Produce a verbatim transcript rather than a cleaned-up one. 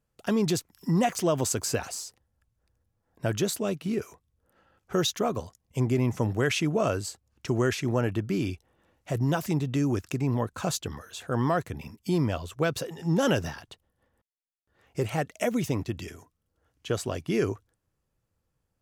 I mean, just next-level success. Now, just like you, her struggle in getting from where she was to where she wanted to be had nothing to do with getting more customers, her marketing, emails, website, none of that. It had everything to do, just like you,